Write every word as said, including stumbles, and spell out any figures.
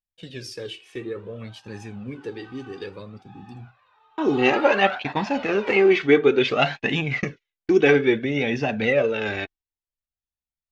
Que disso, você acha que seria bom a gente trazer muita bebida e levar muita bebida? Ah, leva, né? Porque com certeza tem os bêbados lá, tem. Tu deve beber, a Isabela.